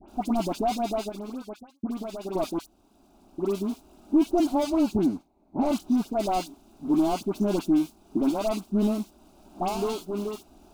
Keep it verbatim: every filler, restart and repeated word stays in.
अपना बचा पैदा करने के लिए बचा पैदा करवाते हैं। ईच एंड एवरीथिंग, हर चीज का लाभ बुनियाद किसने रखी? गंगाराम जी ने।